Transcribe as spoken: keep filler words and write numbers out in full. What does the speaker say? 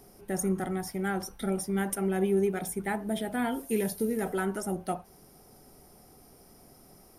projectes internacionals relacionats amb la biodiversitat vegetal i l'estudi de plantes autòctones.